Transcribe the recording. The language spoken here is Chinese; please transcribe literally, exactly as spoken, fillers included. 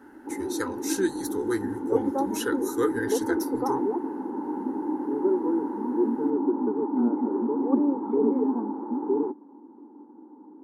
学校是一所位于广东省河源市的初中。